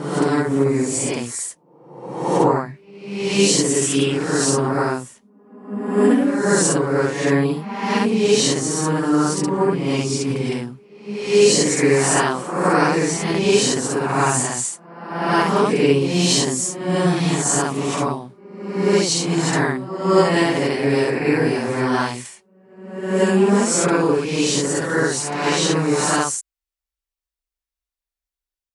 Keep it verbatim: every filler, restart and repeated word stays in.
Learn from your mistakes. four. Patience is key to personal growth. On a personal growth journey, having patience is one of the most important things you can do. Patience for yourself, for others, and patience with the process. By cultivating patience, you'll enhance self-control, which in turn will benefit every other area of your life. Though you must struggle with patience at first by showing yourself